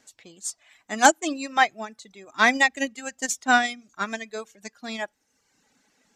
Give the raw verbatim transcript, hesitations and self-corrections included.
piece. Another thing you might want to do, I'm not going to do it this time. I'm going to go for the cleanup